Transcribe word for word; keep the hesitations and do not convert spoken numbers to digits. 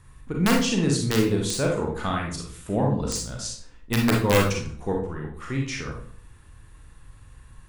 But mention is made of several kinds of formlessness in regard to the corporeal creature.